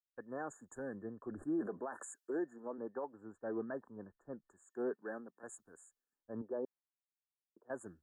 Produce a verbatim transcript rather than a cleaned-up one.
But now she turned and could hear the blacks urging on their dogs as they were making an attempt to skirt round the precipice and gain the chasm.